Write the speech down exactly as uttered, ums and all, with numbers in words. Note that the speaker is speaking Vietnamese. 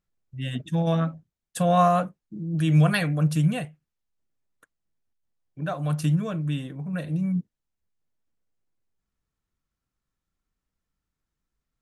Thì cho cho vì món này là món chính ấy, bún đậu món chính luôn, vì không lẽ nhưng